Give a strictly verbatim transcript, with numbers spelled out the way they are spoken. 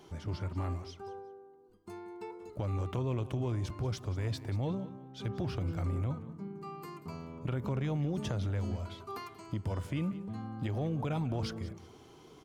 de sus hermanos. Cuando todo lo tuvo dispuesto de este modo, se puso en camino. Recorrió muchas leguas y por fin llegó a un gran bosque,